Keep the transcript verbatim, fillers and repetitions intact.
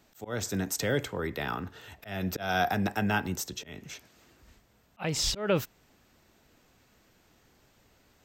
forest and its territory down, and uh, and and that needs to change. I sort of